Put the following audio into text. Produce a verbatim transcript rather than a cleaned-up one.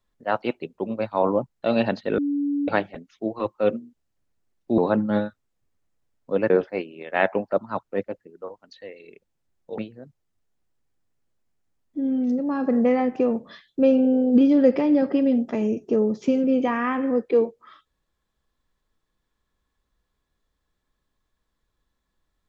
giao tiếp tiếng Trung với họ luôn. Tôi nghĩ hắn sẽ hoành hắn phù hợp hơn, phù hợp hơn ờ, với là được phải ra trung tâm học với các thứ đó hắn sẽ ổn định hơn. Ừ, nhưng mà vấn đề là kiểu mình đi du lịch ấy, nhiều khi mình phải kiểu xin visa rồi kiểu